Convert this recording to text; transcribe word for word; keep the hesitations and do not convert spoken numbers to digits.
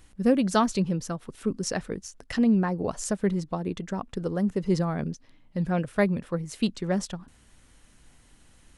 Without exhausting himself with fruitless efforts, the cunning Magua suffered his body to drop to the length of his arms and found a fragment for his feet to rest on.